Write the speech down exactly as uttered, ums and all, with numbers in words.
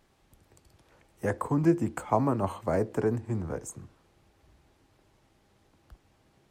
Erkunde die Kammer nach weiteren Hinweisen.